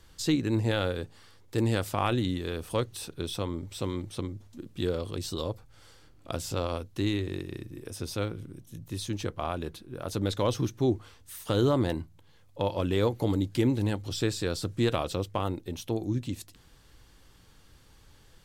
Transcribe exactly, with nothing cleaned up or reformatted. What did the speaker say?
se den her, den her farlige øh, frygt, øh, som, som, som bliver ridset op. Altså, det, altså så, det, det synes jeg bare er lidt... Altså, man skal også huske på, freder man og, og laver, går man igennem den her proces her, så bliver der altså også bare en, en stor udgift.